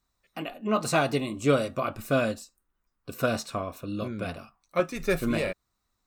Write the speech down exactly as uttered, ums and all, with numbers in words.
And not to say I didn't enjoy it, but I preferred the first half a lot mm. better. I did definitely, yeah.